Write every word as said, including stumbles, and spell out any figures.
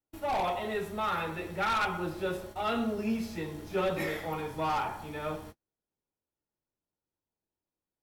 thought in his mind that God was just unleashing judgment on his life, you know?